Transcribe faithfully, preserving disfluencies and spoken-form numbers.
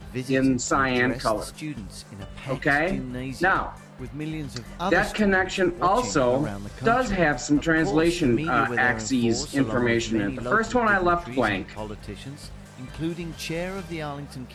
in cyan color. Students in a okay? Now, with millions of other that connection also does have some translation uh, axes information in it. The first one I left blank. Politicians, including chair of the Arlington